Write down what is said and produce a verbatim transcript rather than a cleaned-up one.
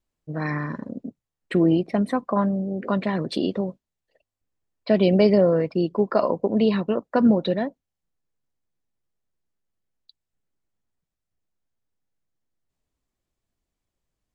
và chú ý chăm sóc con con trai của chị thôi. Cho đến bây giờ thì cu cậu cũng đi học lớp cấp một rồi đấy.